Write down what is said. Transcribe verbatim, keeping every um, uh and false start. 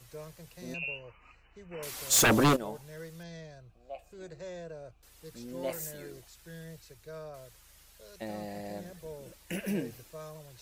Duncan Campbell. He was an Sobrino. ordinary man Nephew. who had had an extraordinary Nephew. experience of God. Uh, Duncan uh, Campbell made the following